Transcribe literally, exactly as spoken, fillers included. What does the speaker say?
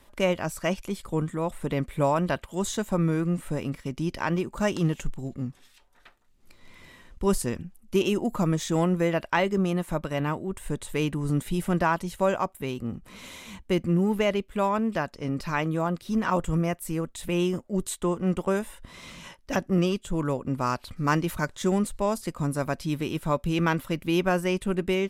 gilt als rechtlich Grundlage für den Plan, das russische Vermögen für einen Kredit an die Ukraine zu brauchen. Brüssel. Die E U-Kommission will das allgemeine Verbrennerut für zweitausendfünfunddreißig wohl abwägen. Bis nu wär die Plan, dat in tein Jahren kein Auto mehr C O zwei utstoten dröf, dat netto loten wart. Man die Fraktionsboss, die konservative E V P Manfred Weber, seht to de Bild,